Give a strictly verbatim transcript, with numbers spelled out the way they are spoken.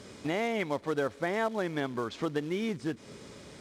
name or for their family members, for the needs that